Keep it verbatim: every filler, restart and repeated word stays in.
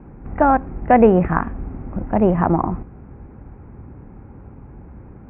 ก็ก็ดีค่ะก็ดีค่ะหมอ